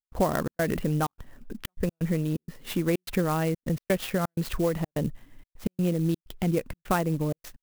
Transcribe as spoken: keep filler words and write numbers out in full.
Cora regarded him not, but dropping on her knees, she raised her eyes and stretched her arms toward heaven, saying in a meek and yet confiding voice,